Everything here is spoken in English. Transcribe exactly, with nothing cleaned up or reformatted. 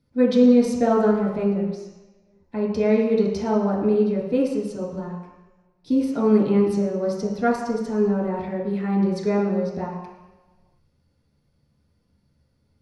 Virginia spelled on her fingers. I dare you to tell what made your faces so black. Keith's only answer was to thrust his tongue out at her behind his grandmother's back.